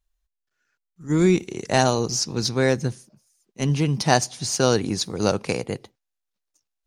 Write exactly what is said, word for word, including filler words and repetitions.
Rueil-Els was where the engine test facilities were located.